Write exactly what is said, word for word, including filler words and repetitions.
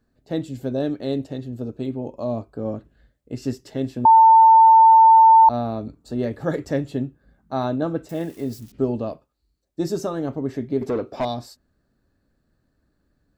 Tension for them and tension for the people. Oh, God. It's just tension. Um, so, yeah, great tension. Uh, number ten is build-up. This is something I probably should give it a pass.